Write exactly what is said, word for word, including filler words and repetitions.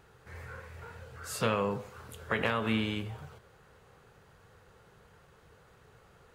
So right now the